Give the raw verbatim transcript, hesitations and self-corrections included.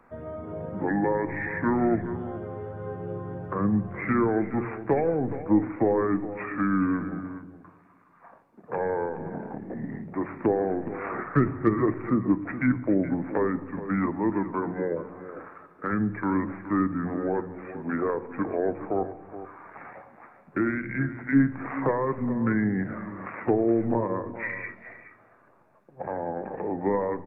The last show, until the stars decide to, uh, the stars, to the people decide to be a little bit more interested in what we have to offer. It, it, it saddened me so much uh, that